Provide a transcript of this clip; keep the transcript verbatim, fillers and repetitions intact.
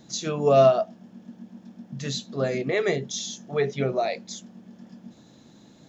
to uh, display an image with your light.